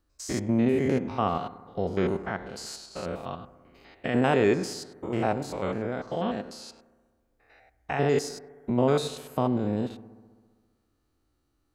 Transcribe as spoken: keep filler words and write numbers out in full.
significant part of the practice so far, and that is we haven't spoken to our clients. At its most fundamental